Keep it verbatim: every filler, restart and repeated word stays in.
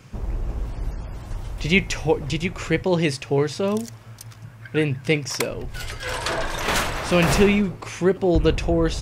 Did you tor did you cripple his torso? I didn't think so. So until you cripple the torso